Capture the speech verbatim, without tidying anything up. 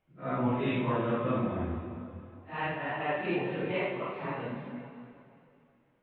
তার মোটেই পর্যাপ্ত নয়। And, uh, as people forget what's happened